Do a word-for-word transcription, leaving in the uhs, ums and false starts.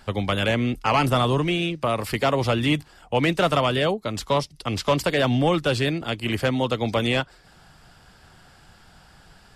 L'acompanyarem abans d'anar a dormir, per ficar-vos al llit, o mentre treballeu, que ens, cost, ens consta que hi ha molta gent a qui li fem molta companyia